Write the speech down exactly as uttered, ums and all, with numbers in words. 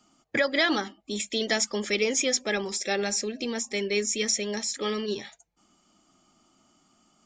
Programa distintas conferencias para mostrar las últimas tendencias en gastronomía.